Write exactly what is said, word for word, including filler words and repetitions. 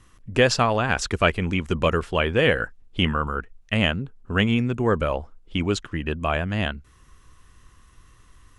"Guess I'll ask if I can leave the butterfly there," he murmured, and, ringing the doorbell, he was greeted by a man.